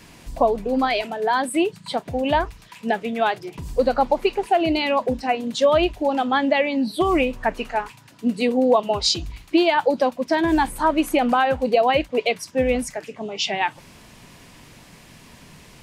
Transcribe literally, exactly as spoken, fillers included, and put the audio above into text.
kwa huduma ya malazi, chakula na vinywaji. Utakapofika Salinero utaenjoy kuona mandhari nzuri katika mji huu wa Moshi. Pia utakutana na service ambayo hujawahi ku-experience katika maisha yako.